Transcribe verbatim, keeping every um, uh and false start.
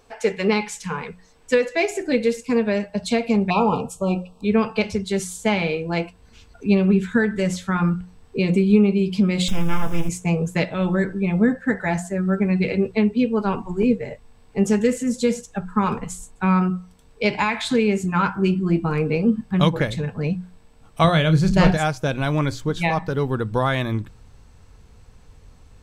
it the next time. So it's basically just kind of a, a check and balance. Like, you don't get to just say, like, you know, we've heard this from, you know, the Unity Commission and all these things that, oh, we're, you know, we're progressive, we're going to do, and, and people don't believe it. And so this is just a promise. Um, it actually is not legally binding, unfortunately. Okay. All right. I was just That's, about to ask that, and I want to switch yeah. swap that over to Brian and